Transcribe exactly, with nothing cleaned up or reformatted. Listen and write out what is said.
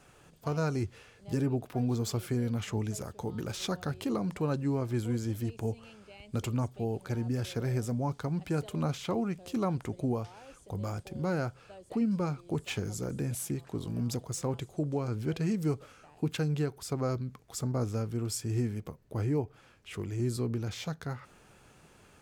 Fadhali jaribu kupunguza usafiri na shughuli zako. Bila shaka kila mtu anajua vizuizi vipo, na tunapokaribia sherehe za mwaka mpya tunashauri kila mtu kuwa, kwa bahati mbaya, kuimba, kucheza, densi, kuzungumza kwa sauti kubwa, vyote hivyo huchangia kusaba, kusambaza virusi hivi. Kwa hiyo shughuli hizo bila shaka